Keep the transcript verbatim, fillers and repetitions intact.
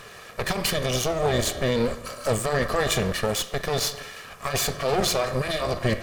a country that has always been of very great interest because I suppose, like many other people